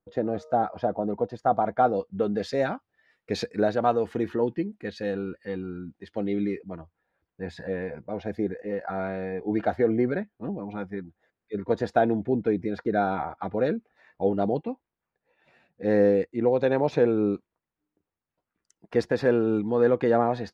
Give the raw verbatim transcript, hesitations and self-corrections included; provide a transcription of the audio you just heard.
coche no está, o sea, cuando el coche está aparcado donde sea, que se, le has llamado free floating, que es el, el disponible, bueno, es, eh, vamos a decir, eh, eh, ubicación libre, ¿no? Vamos a decir, el coche está en un punto y tienes que ir a, a por él, o una moto. Eh, y luego tenemos el, que este es el modelo que llamabas